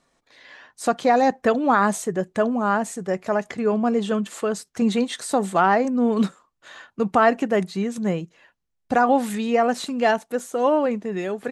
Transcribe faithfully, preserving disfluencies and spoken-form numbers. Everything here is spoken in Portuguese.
Só que ela é tão ácida, tão ácida, que ela criou uma legião de fãs. Tem gente que só vai no, no, no parque da Disney pra ouvir ela xingar as pessoas, entendeu?